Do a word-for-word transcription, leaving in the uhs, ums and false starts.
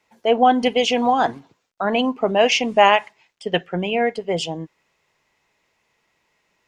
They won Division One, earning promotion back to the Premier Division.